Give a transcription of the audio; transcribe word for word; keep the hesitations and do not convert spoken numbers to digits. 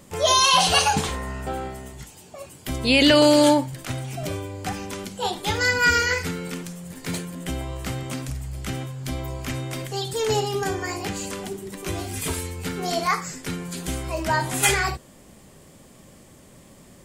Yellow. Thank you, Mama. देखिए मेरी मम्मा ने मेरा हलवा बना